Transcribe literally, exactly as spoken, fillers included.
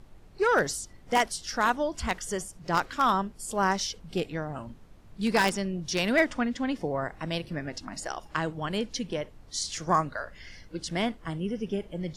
yours. That's travel texas dot com slash get your own. You guys, in January of twenty twenty-four, I made a commitment to myself. I wanted to get stronger, which meant I needed to get in the